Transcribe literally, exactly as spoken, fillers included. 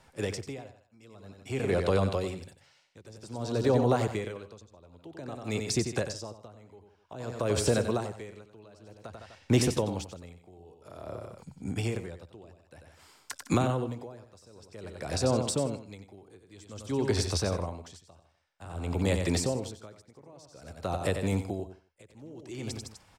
Et eikö tiedä, millainen hirviö toi on toi ihminen. Joten sitten mä oon silleen, että joo, mun lähipiiri oli tosi paljon mun tukena, niin sitten se saattaa niinku aiheuttaa just sen, että mun lähipiirille tulee silleen, että miksi te tommoista niinku, äh, hirviötä tuette. Mä en halua niinku aiheuttaa sellaista kellekään. Ja se on, se on niinku, just noista julkisista seuraamuksista äh, niinku miettii, niin se on ollut se kaikista niinku raskain, että et, niinku, et muut ihmiset